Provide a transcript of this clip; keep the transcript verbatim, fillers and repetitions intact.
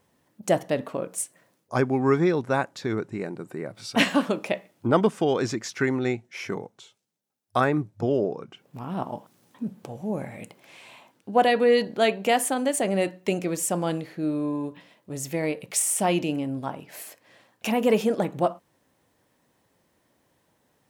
deathbed quotes. I will reveal that too at the end of the episode. Okay. Number four is extremely short. I'm bored. Wow. I'm bored. What I would like guess on this, I'm going to think it was someone who was very exciting in life. Can I get a hint like what?